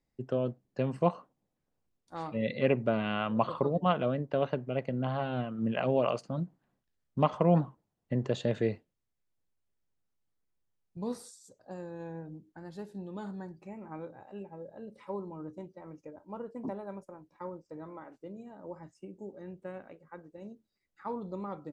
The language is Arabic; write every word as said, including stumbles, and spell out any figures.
بتقعد تنفخ اه. في قربة مخرومة، لو انت واخد بالك انها من الاول اصلا مخرومة. انت شايف ايه؟ بص، آه انا شايف انه مهما كان، على الاقل على الاقل تحاول مرتين تعمل كده، مرتين ثلاثه مثلا، تحاول تجمع الدنيا، واحد فيكو انت اي حد تاني، حاولوا تجمعوا الدنيا.